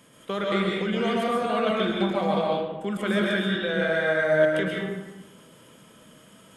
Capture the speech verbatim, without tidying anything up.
اختار ايه؟ قول لي نوع مثلا اقول لك الاثنين مع بعض، فول فلافل آه كبده.